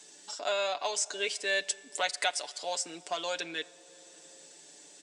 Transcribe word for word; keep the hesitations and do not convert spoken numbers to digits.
äh, ausgerichtet. Vielleicht gab es auch draußen ein paar Leute mit